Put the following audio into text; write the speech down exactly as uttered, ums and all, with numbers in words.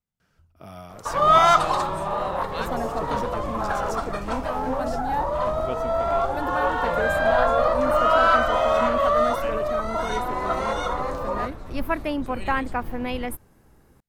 Uh, Sono fatto che non con pandemia. Eventualmente questo in special pentru că munca domestică la cea mai mult este femeie. E foarte important ca femeile